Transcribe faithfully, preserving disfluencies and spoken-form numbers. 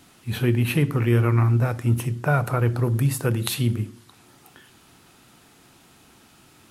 I suoi discepoli erano andati in città a fare provvista di cibi.